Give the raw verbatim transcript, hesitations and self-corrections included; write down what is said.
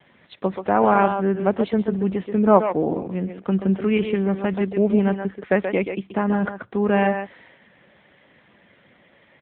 Powstała w dwa tysiące dwudziestym roku, więc koncentruje się w zasadzie głównie na tych kwestiach i stanach, które